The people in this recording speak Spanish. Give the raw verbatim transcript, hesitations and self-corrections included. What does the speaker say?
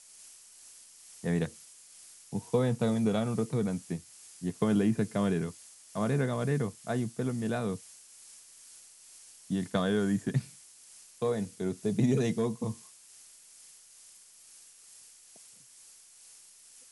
Ya mira, un joven está comiendo helado en un restaurante y el joven le dice al camarero, camarero, camarero, hay un pelo en mi helado. Y el camarero dice, joven, pero usted pidió de coco.